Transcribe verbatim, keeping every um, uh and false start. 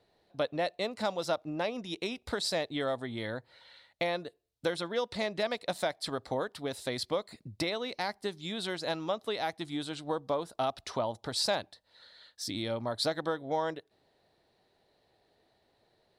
but net income was up ninety-eight percent year over year. And there's a real pandemic effect to report with Facebook. Daily active users and monthly active users were both up twelve percent. C E O Mark Zuckerberg warned